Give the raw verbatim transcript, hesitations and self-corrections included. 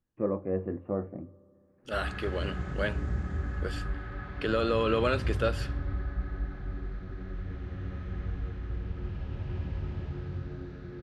todo lo que es el surfing. Ah, qué bueno, bueno, pues que lo, lo, lo bueno es que estás.